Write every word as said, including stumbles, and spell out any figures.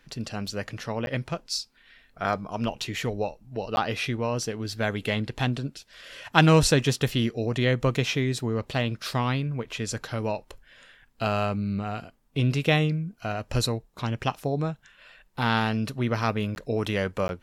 in terms of their controller inputs. Um, I'm not too sure what, what that issue was. It was very game dependent. And also just a few audio bug issues. We were playing Trine, which is a co-op um, uh, indie game, uh, puzzle kind of platformer. And we were having audio bug